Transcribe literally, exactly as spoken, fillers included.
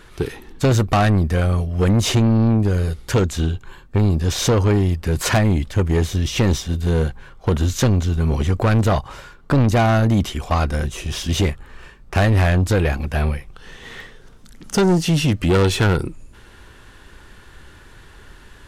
对，这是把你的文青的特质跟你的社会的参与，特别是现实的或者是政治的某些关照，更加立体化的去实现。谈一谈这两个单位。战争机器比较像